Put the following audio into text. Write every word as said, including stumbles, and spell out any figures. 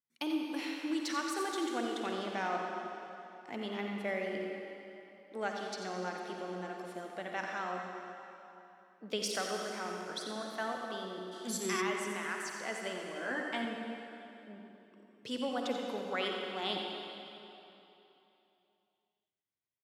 And we talked so much in twenty twenty about, I mean, I'm very lucky to know a lot of people in the medical field, but about how they struggled with how impersonal it felt being mm-hmm. as masked as they were. And people went to great lengths